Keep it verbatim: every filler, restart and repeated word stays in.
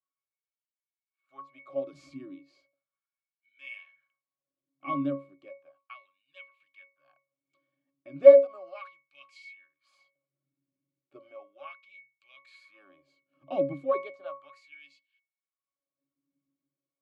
For it to be called a series. Man, I'll never forget that. I will never forget that. And then the Milwaukee Bucks series. The Milwaukee Bucks series. Oh, before I get to that Bucks series,